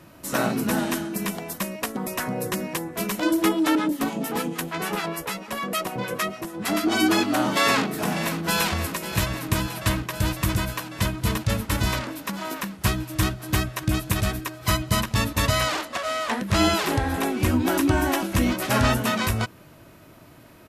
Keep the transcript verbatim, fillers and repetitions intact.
sana.